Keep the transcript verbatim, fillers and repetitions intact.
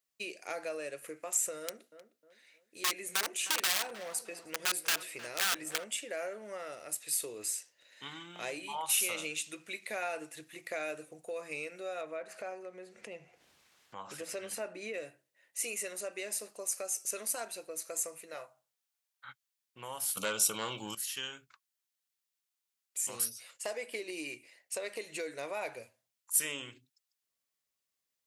E a galera foi passando e eles não tiraram as pessoas. No resultado final, eles não tiraram a, as pessoas. Hum, Aí nossa. tinha gente duplicada, triplicada, concorrendo a vários cargos ao mesmo tempo. Nossa, então você não sabia. Sim, você não sabia a sua classificação. Você não sabe a sua classificação final. Nossa, deve ser uma angústia. Sim. Nossa. Sabe aquele. Sabe aquele de olho na vaga? Sim.